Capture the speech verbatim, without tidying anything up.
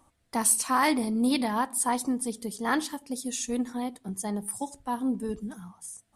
Das Tal der Neda zeichnet sich durch landschaftliche Schönheit und seine fruchtbaren Böden aus.